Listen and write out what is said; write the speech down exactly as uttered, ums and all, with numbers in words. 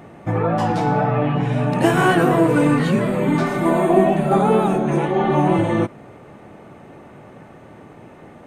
Not over you.